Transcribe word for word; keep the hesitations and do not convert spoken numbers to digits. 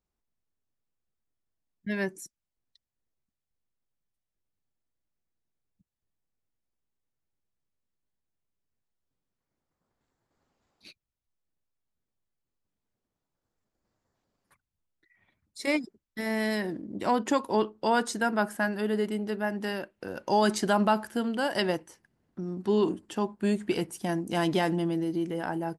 Evet. Şey, e, o çok o, o açıdan bak, sen öyle dediğinde ben de e, o açıdan baktığımda evet, bu çok büyük bir etken yani gelmemeleriyle alakalı.